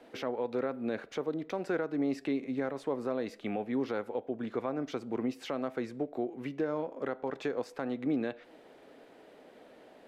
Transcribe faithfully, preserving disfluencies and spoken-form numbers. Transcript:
Od radnych przewodniczący Rady Miejskiej Jarosław Zalejski mówił, że w opublikowanym przez burmistrza na Facebooku wideo raporcie o stanie gminy